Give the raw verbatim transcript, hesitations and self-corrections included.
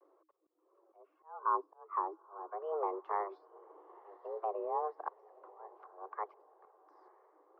The show also has celebrity mentors making videos of support for the participants.